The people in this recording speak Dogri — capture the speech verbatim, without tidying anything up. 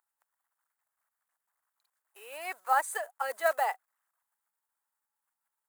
एह् बस अजब ऐ।